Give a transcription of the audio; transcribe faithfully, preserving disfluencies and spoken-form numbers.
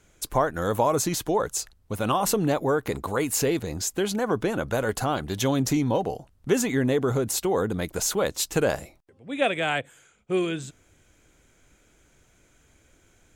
Partner of Odyssey Sports. With an awesome network and great savings, there's never been a better time to join T-Mobile. Visit your neighborhood store to make the switch today. We got a guy who is